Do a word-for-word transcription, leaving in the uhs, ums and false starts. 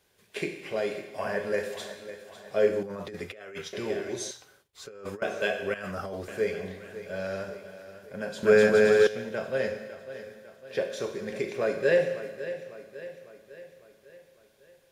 kick plate I had left over when I did the garage doors, so I wrapped that around the whole thing, uh, and that's where I stringed it up there. Jack socket in the kick plate there.